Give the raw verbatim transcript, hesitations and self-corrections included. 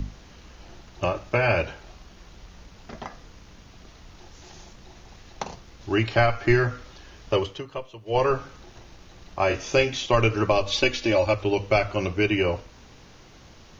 Not bad. Recap here. That was two cups of water. I think started at about sixty. I'll have to look back on the video.